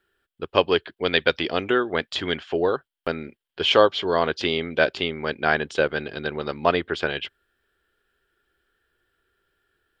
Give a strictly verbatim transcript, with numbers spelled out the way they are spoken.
The public, when they bet the under, went two and four. When the sharps were on a team, that team went nine and seven, and then when the money percentage